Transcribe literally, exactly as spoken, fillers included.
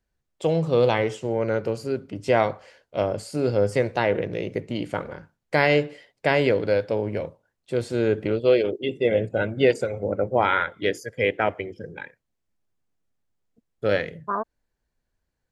综合来说呢，都是比较呃适合现代人的一个地方啊，该该有的都有。就是比如说有一些人喜欢夜生活的话，也是可以到槟城来。对。好。